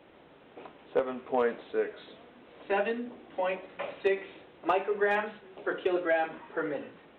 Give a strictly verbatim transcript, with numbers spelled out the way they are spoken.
seven point six. seven point six micrograms per kilogram per minute.